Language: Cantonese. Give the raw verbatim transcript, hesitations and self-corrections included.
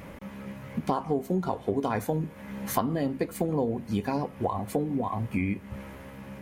八號風球好大風，粉嶺碧豐路而家橫風橫雨